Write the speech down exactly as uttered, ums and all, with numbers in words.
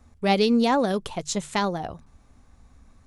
Red and yellow catch a fellow.